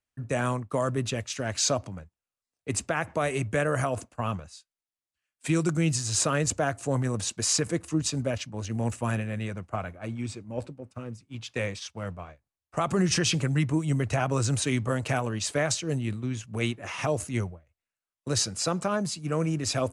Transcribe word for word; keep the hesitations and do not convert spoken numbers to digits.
down garbage extract supplement. It's backed by a better health promise. Field of Greens is a science-backed formula of specific fruits and vegetables you won't find in any other product. I use it multiple times each day. I swear by it. Proper nutrition can reboot your metabolism so you burn calories faster and you lose weight a healthier way. Listen, sometimes you don't eat as healthy